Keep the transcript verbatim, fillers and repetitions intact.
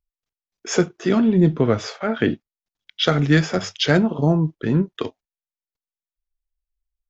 Sed tion li ne povas fari, ĉar li estas ĉenrompinto.